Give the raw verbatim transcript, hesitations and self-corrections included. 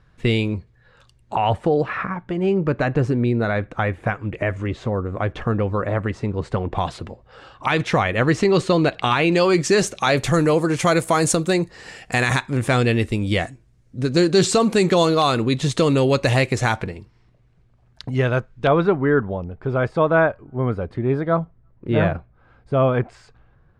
thing awful happening, but that doesn't mean that I've I've found every sort of I've turned over every single stone possible. I've tried every single stone that I know exists. I've turned over to try to find something, and I haven't found anything yet. There, there's something going on. We just don't know what the heck is happening. Yeah, that that was a weird one because I saw that. When was that? Two days ago? Yeah. yeah. So it's